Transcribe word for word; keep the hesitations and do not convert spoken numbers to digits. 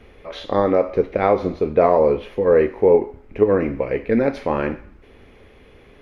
on up to thousands of dollars for a, quote, touring bike, and that's fine.